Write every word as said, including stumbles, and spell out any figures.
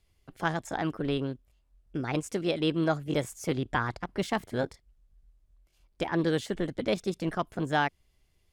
Pfarrer zu einem Kollegen: Meinst du, wir erleben noch, wie das Zölibat abgeschafft wird? Der andere schüttelte bedächtig den Kopf und sagte: